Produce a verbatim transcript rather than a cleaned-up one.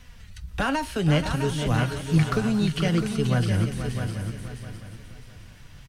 Par la fenêtre, le soir, il communiquait avec ses voisins.